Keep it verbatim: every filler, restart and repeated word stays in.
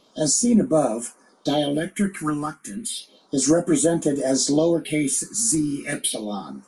As seen above, dielectric reluctance is represented as lowercase z epsilon.